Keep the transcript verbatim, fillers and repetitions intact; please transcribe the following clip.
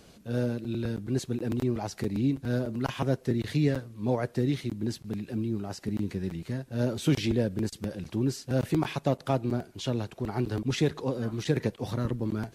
بالنسبة للأمنيين والعسكريين، ملاحظات تاريخية، موعد تاريخي بالنسبة للأمنيين والعسكريين كذلك سجل بالنسبة لتونس. في محطات قادمة إن شاء الله تكون عندهم مشاركة أخرى ربما